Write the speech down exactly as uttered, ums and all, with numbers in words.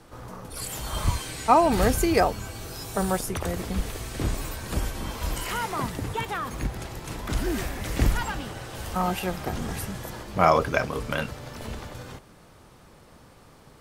Oh, Mercy. Oh. Or Mercy played again. Come on, get up. Oh, I should have gotten Mercy. Wow, look at that movement.